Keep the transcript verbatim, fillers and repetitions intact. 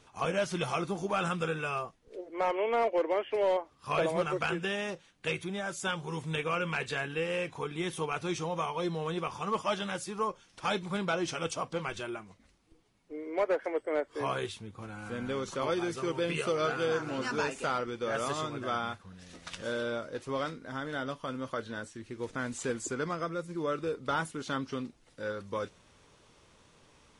آقای رسولی حالتون خوبه الحمدلله؟ ممنونم قربان شما. خواهش می‌کنم. بنده قیتونی هستم، حروف نگار مجله. کلیه صحبت‌های شما و آقای مومنی و خانم خواجه نصیر رو تایپ می‌کنیم برای ان شاءالله چاپ مجله‌مون. ما در خدمتتون هستیم. خواهش می‌کنم. زنده باشید آقای دکتر. بریم سراغ موضوع سربه‌داران و اتفاقا همین الان خانم خواجه نصیر که گفتن سلسله، من قبل از اینکه وارد بحث بشم چون با